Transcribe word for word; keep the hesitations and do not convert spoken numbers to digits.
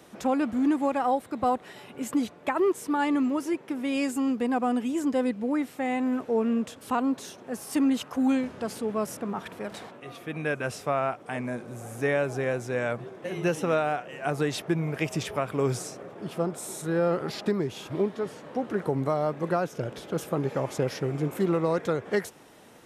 Tolle Bühne wurde aufgebaut. Ist nicht ganz meine Musik gewesen, bin aber ein riesen David Bowie-Fan und fand es ziemlich cool, dass sowas gemacht wird. Ich finde, das war eine sehr, sehr, sehr... Das war, also ich bin richtig sprachlos. Ich fand es sehr stimmig und das Publikum war begeistert. Das fand ich auch sehr schön. Sind viele Leute extra